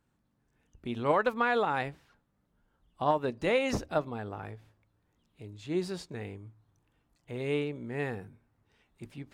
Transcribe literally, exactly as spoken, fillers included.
be Lord of my life all the days of my life. In Jesus' name, amen. If you